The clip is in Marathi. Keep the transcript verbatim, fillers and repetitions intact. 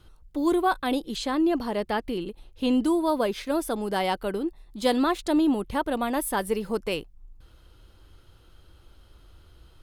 पूर्व आणि ईशान्य भारतातील हिंदू व वैष्णव समुदायाकडून जन्माष्टमी मोठ्या प्रमाणात साजरी होते.